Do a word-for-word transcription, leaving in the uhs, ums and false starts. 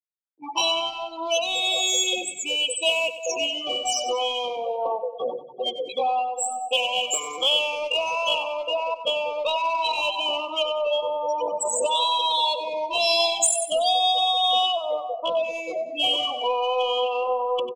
always forget to smile because there's murder by the roadside and I'm so afraid you won't.